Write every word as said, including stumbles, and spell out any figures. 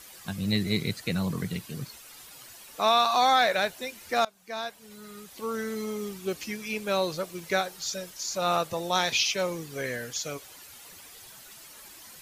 I mean, it, it, it's getting a little ridiculous. Uh, all right. I think I've gotten through the few emails that we've gotten since uh, the last show there. So